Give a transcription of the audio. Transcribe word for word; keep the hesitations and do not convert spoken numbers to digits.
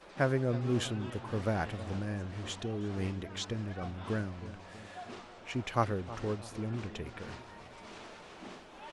Having unloosened the cravat of the man who still remained extended on the ground, she tottered towards the Undertaker.